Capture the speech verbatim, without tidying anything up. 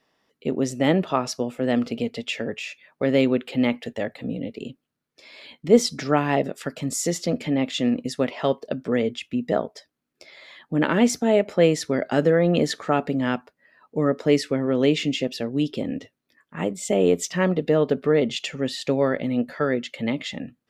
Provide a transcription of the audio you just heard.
It was then possible for them to get to church where they would connect with their community. This drive for consistent connection is what helped a bridge be built. When I spy a place where othering is cropping up or a place where relationships are weakened, I'd say it's time to build a bridge to restore and encourage connection.